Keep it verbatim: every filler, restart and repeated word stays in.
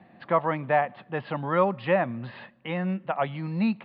discovering that there's some real gems in that are unique